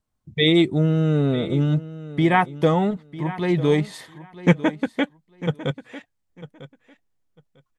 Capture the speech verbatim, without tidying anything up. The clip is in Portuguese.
Comprei um, um piratão pro Play dois.